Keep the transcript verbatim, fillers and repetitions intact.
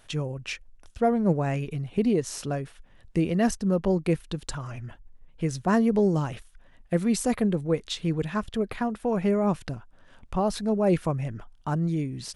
George, throwing away in hideous sloth the inestimable gift of time, his valuable life, every second of which he would have to account for hereafter, passing away from him unused.